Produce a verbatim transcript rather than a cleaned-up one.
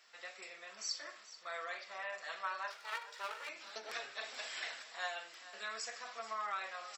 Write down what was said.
Deputy Minister, my right hand and my left hand, and there was a couple of more items